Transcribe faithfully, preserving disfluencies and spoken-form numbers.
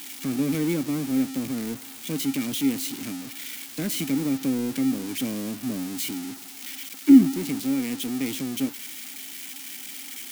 行到去呢個班房入到去，開始教書嘅時候，第一次感覺到咁無助、忘詞。之前所有嘢準備充足，